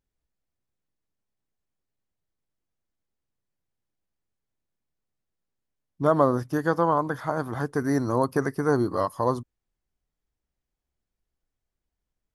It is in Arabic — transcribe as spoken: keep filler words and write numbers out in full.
لا، ما كده كده طبعا عندك حق في الحتة دي، ان هو كده كده بيبقى خلاص.